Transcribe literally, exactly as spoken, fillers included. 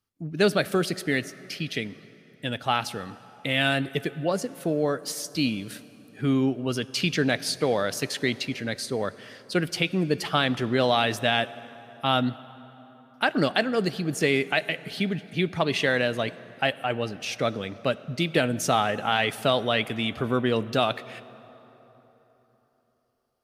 that was my first experience teaching in the classroom. And if it wasn't for Steve, who was a teacher next door, a sixth grade teacher next door, sort of taking the time to realize that, um, I don't know, I don't know that he would say, I, I, he would he would probably share it as like, I, I wasn't struggling, but deep down inside, I felt like the proverbial duck